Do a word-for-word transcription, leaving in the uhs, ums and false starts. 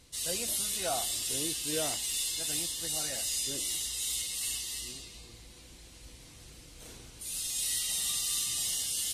等于十几啊？等于十呀？那等于十块嘞？对。